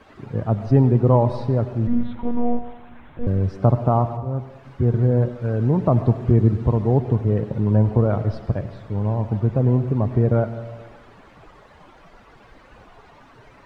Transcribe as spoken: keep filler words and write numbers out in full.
eh, aziende grosse acquisiscono eh, start-up per, eh, non tanto per il prodotto che non è ancora espresso, no? completamente, ma per